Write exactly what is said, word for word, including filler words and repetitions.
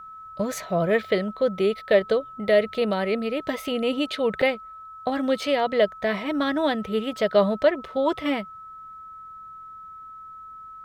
उस horror film को देखकर तो डर के मारे मेरे पसीने ही छूट गए और मुझे अब लगता है मानो अंधेरी जगहों पर भूत हैं।